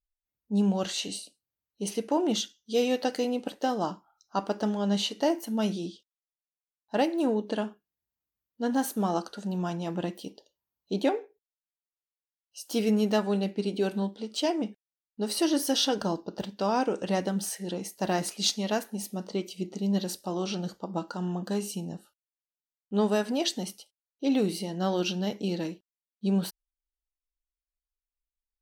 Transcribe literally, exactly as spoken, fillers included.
Не морщись. Если помнишь, я ее так и не продала, а потому она считается моей. Раннее утро. На нас мало кто внимания обратит. Идем? Стивен недовольно передернул плечами, но все же зашагал по тротуару рядом с Ирой, стараясь лишний раз не смотреть в витрины расположенных по бокам магазинов. Новая внешность – иллюзия, наложенная Ирой. Ему